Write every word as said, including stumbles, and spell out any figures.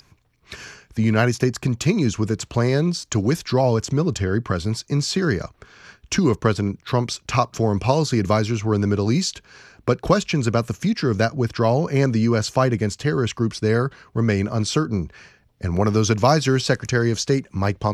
The United States continues with its plans to withdraw its military presence in Syria. Two of President Trump's top foreign policy advisors were in the Middle East, but questions about the future of that withdrawal and the U S fight against terrorist groups there remain uncertain. And one of those advisors, Secretary of State Mike Pompeo,